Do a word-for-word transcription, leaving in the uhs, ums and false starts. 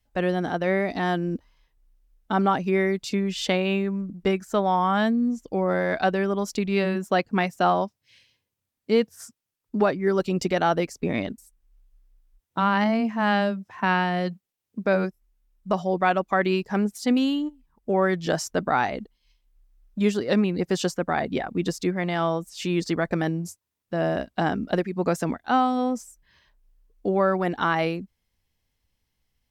better than the other. And I'm not here to shame big salons or other little studios like myself. It's what you're looking to get out of the experience. I have had both the whole bridal party comes to me or just the bride. Usually, I mean, if it's just the bride, yeah, we just do her nails. She usually recommends the um, other people go somewhere else. Or when I